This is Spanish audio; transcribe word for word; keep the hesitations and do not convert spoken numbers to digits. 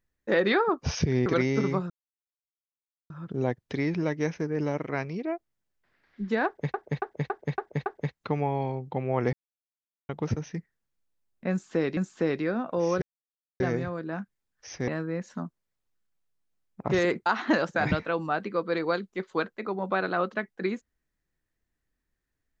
¿En serio? Sí, Qué actriz- perturbador. la actriz, la que hace de la Ranira, ¿Ya? es, es, es, es, es, es como, como le una cosa así. ¿En serio? ¿En serio? Oh, Sí, la mi abuela. sí, Era de eso. así. Que, ah, o sea, no traumático, pero igual que fuerte como para la otra actriz.